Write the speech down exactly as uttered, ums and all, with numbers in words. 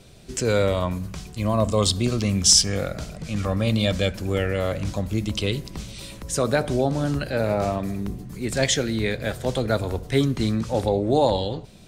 Um, in one of those buildings uh, in Romania that were uh, in complete decay. So that woman, um, it's actually a, a photograph of a painting of a wall